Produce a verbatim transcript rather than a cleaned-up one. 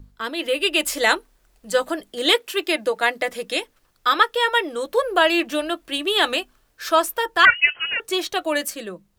আমি রেগে গেছিলাম যখন ইলেকট্রিকের দোকানটা থেকে আমাকে আমার নতুন বাড়ির জন্য প্রিমিয়ামে সস্তা তার চেষ্টা করেছিল।